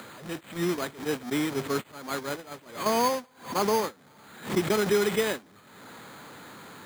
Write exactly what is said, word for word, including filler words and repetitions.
hits you like it did me the first time I read it. I was like, oh, my Lord, he's going to do it again.